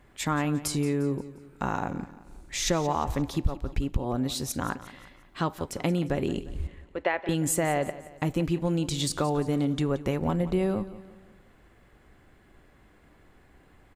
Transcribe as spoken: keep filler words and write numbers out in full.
trying to um, show off and keep up with people, and it's just not helpful to anybody. With that being said, I think people need to just go within and do what they want to do.